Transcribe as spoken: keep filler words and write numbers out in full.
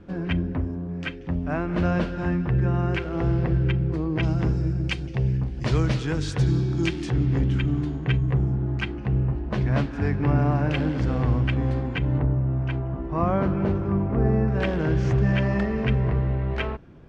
And I thank God I'm alive. You're just too good to be true. Can't take my eyes off you. Pardon the way that I stay.